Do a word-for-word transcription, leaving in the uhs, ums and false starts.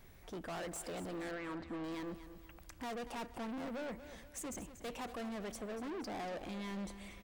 key guards standing around me, and uh, they kept going over, excuse me, they kept going over to the window, and